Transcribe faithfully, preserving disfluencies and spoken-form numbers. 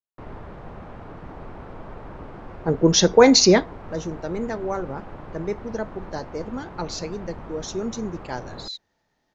En conseqüència, l'Ajuntament de Gualba també podrà portar a terme el seguit d'actuacions indicades.